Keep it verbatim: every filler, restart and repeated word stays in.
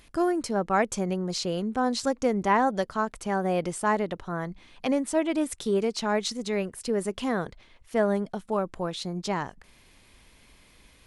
Going to a bartending machine, von Schlichten dialed the cocktail they had decided upon and inserted his key to charge the drinks to his account, filling a four-portion jug.